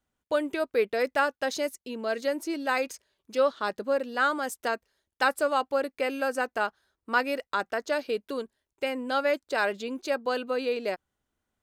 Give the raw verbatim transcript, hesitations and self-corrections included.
पणट्यो पेटयता तशेंच emergency lights ज्यो हातभर लांब आसतात ताचो वापर केल्लो जाता मागीर आतांच्या हेतून ते नवे चार्जींगचे बल्ब येयल्या